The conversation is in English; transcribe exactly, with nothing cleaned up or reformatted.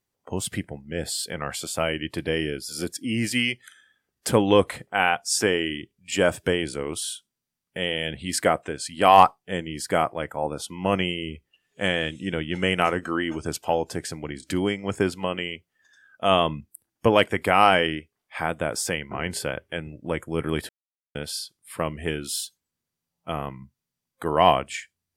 most people miss in our society today is, is it's easy to look at, say, Jeff Bezos, and he's got this yacht and he's got like all this money, and, you know, you may not agree with his politics and what he's doing with his money. Um, but like the guy had that same mindset and like literally took this from his um, garage